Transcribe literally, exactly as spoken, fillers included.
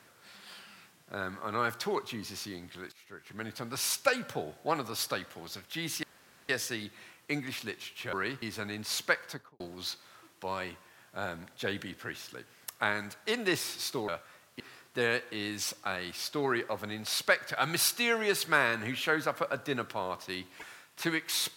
Um, and I've taught G C S E English literature many times. The staple, one of the staples of G C S E English literature is an Inspector Calls by um, J B Priestley. And in this story, there is a story of an inspector, a mysterious man who shows up at a dinner party to explain